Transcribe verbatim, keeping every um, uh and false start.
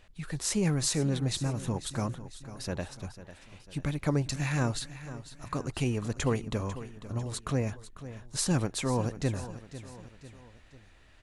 "You can see her as soon as Miss Mellithorpe's gone," said Esther. "You'd better come into the house. I've got the key of the turret door, and all's clear. The servants are all at dinner."